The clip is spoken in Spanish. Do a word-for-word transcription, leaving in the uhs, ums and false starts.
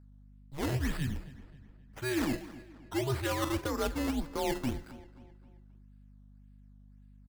Buenísimo. Tío, ¿cómo se llama el restaurante de Gustavo Fink?